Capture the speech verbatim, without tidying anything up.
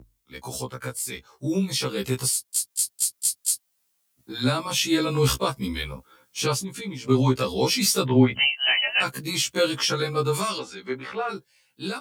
לקוחות הקצה, הוא משרת את הס... למה שיהיה לנו אכפת ממנו? שהסניפים ישברו את הראש, יסתדרו איתי. אקדיש פרק שלם לדבר הזה, ובכלל, למה...